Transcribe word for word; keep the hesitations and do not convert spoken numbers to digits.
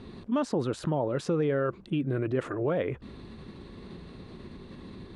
Mussels are smaller, so they are eaten in a different way.